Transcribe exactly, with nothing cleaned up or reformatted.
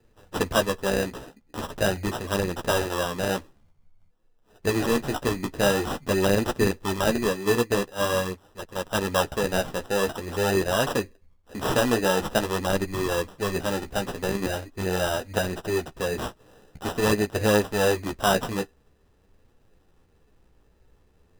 Republican transition had decided on that. It was interesting because the landscape reminded me a little bit of, like I was talking about saying after Harris in the day, and also in some regards kind of reminded me of Billy Hunter of Pennsylvania in a uh, dynasty of place. Just the way that the Harris was, be passionate,